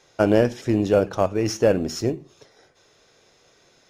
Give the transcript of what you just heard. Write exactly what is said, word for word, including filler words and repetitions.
Bir tane fincan kahve ister misin?